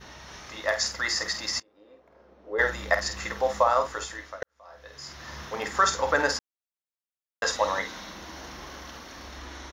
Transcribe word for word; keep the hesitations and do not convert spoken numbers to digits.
the X three sixty C D where the executable file for Street Fighter five is. When you first open this, this one right